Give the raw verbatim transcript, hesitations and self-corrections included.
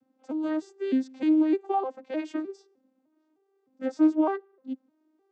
To list these kingly qualifications, this is what